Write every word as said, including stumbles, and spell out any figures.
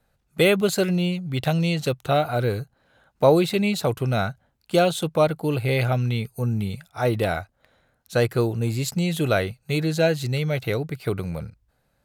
बे बोसोरनि बिथांनि जोबथा आरो बावैसोनि सावथुना क्या सुपार कूल है हमनि उननि आइदा, जायखौ नैजिस्नि जुलाइ नैरोजा जिनै मायथाइयाव बेखेवदोंमोन।